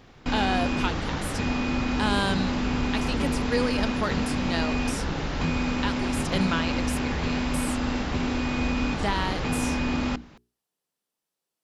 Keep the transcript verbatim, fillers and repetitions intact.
uh, podcast. Um, I think it's really important to note, at least in my experience, that